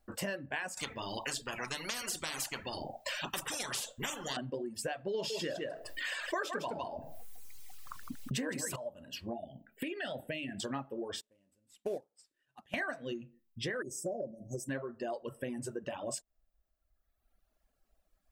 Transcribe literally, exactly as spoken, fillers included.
pretend basketball is better than men's basketball. Of course, no one believes that bullshit. bullshit. First, First of all, Jerry, Jerry Sullivan is wrong. Female fans are not the worst fans in sports. Apparently, Jerry Sullivan has never dealt with fans of the Dallas